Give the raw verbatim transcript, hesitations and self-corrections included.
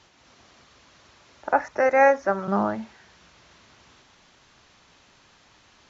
повторяй за мной